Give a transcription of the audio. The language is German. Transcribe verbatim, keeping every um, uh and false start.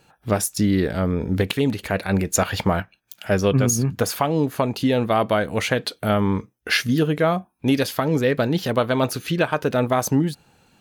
was die ähm, Bequemlichkeit angeht, sag ich mal. Also das, mhm. das Fangen von Tieren war bei Hachette ähm, schwieriger. Nee, das Fangen selber nicht, aber wenn man zu viele hatte, dann war es mühsam.